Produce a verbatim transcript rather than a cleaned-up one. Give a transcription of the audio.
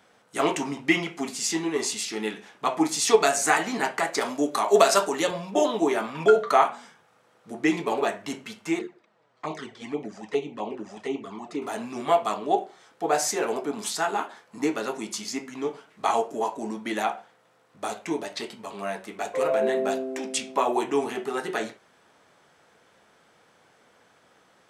yango to mi bengi politicien non institutionnel ba politicien bazali na kati ya mboka o baza kolia mbongo ya mboka bo bengi bango ba député entre guillemets bo voter bango bo voter bango te ba noma bango po ba sela bango pe musala nde baza ko utiliser bino ba okora ko lobela bato ba cheki bango na te bato na banani ba tuti pa we donc représenté par